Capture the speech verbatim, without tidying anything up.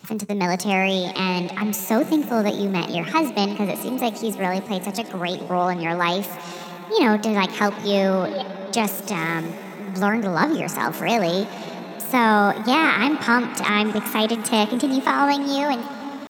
into the military, and I'm so thankful that you met your husband, because it seems like he's really played such a great role in your life, you know, to like help you just um, learn to love yourself, really. So yeah, I'm pumped. I'm excited to continue following you and